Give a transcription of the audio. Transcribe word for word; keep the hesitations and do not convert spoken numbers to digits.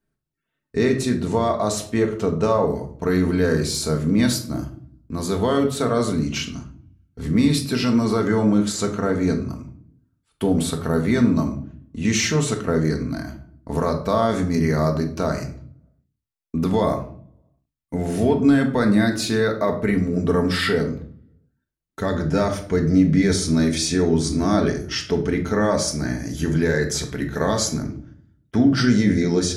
Эти два аспекта дао, проявляясь совместно, называются различно. Вместе же назовем их сокровенным. В том сокровенном еще сокровенное – врата в мириады тайн. два. Вводное понятие о премудром Шен. Когда в Поднебесной все узнали, что прекрасное является прекрасным, тут же явилась